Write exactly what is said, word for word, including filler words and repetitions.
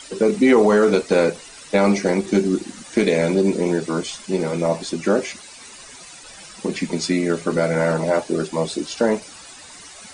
but be aware that that downtrend could could end and, and reverse, you know, in the opposite direction. Which you can see here for about an hour and a half, there was mostly strength.